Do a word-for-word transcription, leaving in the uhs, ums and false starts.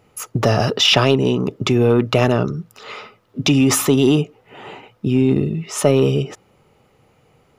the shining duodenum. Do you see? You say